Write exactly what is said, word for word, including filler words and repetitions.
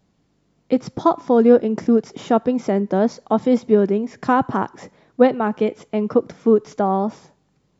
its portfolio includes shopping centres office buildings car parks wet markets and cooked food stalls